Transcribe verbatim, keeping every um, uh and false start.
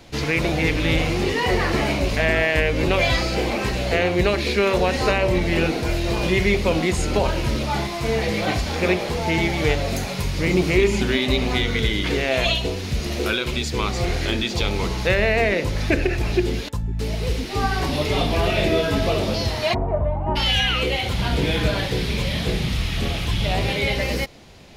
It's raining heavily, and we're not and we're not sure what time we will leaving from this spot. It's very heavy, man. Raining heavily. It's raining heavily. Yeah. I love this mask and this janggot. Hey.